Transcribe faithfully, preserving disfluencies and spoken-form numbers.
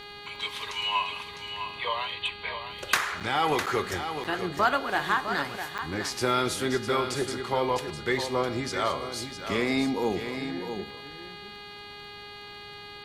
Now we're cooking. Cutting butter with a hot knife. Next time Stringer Bell takes a call off the baseline, he's ours. Game over. Game over.